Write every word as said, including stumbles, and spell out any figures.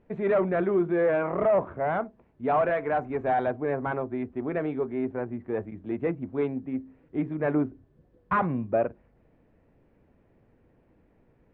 Era una luz eh, roja, y ahora, gracias a las buenas manos de este buen amigo que es Francisco de Asís Lechas y Fuentes, es una luz ámbar.